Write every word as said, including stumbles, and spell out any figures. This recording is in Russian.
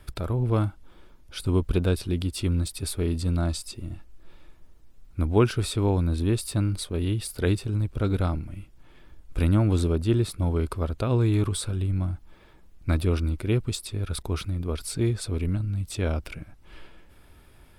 Второго, чтобы придать легитимности своей династии. Но больше всего он известен своей строительной программой. При нем возводились новые кварталы Иерусалима, надежные крепости, роскошные дворцы, современные театры.